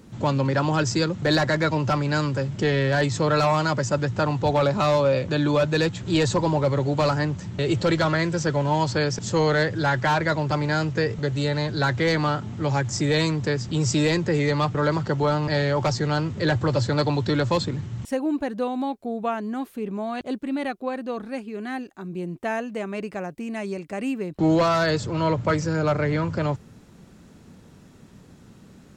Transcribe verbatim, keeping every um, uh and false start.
Cuando miramos al cielo, ver la carga contaminante que hay sobre La Habana a pesar de estar un poco alejado de, del lugar del hecho, y eso como que preocupa a la gente. Eh, históricamente se conoce sobre la carga contaminante que tiene la quema, los accidentes, incidentes y demás problemas que puedan eh, ocasionar en la explotación de combustibles fósiles. Según Perdomo, Cuba no firmó el primer acuerdo regional ambiental de América Latina y el Caribe. Cuba es uno de los países de la región que no